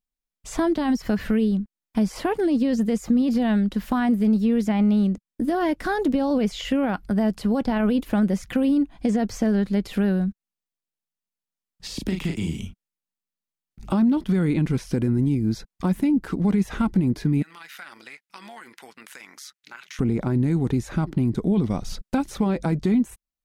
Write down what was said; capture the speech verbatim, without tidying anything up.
sometimes for free. I certainly use this medium to find the news I need, though I can't be always sure that what I read from the screen is absolutely true. Speaker E. I'm not very interested in the news. I think what is happening to me and my family are more important things. Naturally, I know what is happening to all of us. That's why I don't